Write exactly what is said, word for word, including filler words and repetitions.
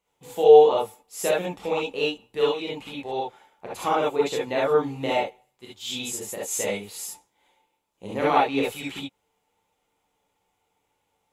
full of seven point eight billion people, a ton of which have never met the Jesus that saves. And there might be a few people